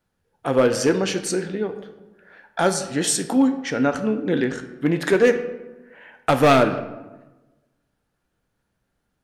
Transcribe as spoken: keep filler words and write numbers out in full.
אבל זה מה שצריך להיות. אז יש סיכוי שאנחנו נלך ונתקדם. אבל